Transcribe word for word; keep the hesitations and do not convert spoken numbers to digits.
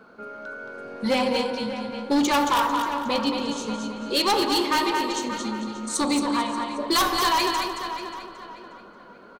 रहने, पूजा पाठ, मेडिटेशन एवं रिहैबिलिटेशन की सुविधाएं उपलब्ध कराई